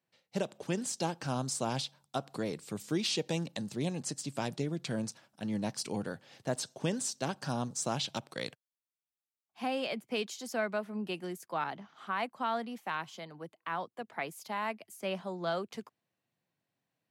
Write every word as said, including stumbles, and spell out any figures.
Hit up quince.com slash upgrade for free shipping and three sixty-five day returns on your next order. That's quince.com slash upgrade. Hey, it's Paige DeSorbo from Giggly Squad. High quality fashion without the price tag. Say hello to